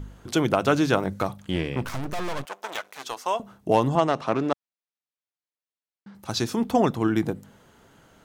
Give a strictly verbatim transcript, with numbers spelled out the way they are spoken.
점이 낮아지지 않을까. 예. 강달러가 조금 약해져서 원화나 다른 나라 다시 숨통을 돌리는